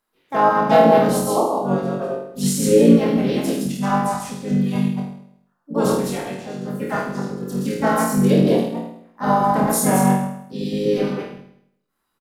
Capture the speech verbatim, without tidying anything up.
Там высокого числения тринадцать, пятнадцать, четырнее. Господи, я сейчас прекрасно забуду, девятнадцать лет, а в конце. И